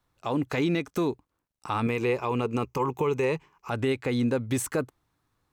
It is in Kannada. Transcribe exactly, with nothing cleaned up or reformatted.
ಅವ್ನ್ ಕೈ ನೆಕ್ತು, ಆಮೇಲೆ ಅವ್ನದ್ನ ತೊಳ್ಕೊಳ್ದೇ ಅದೇ ಕೈಯಿಂದ ಬಿಸ್ಕತ್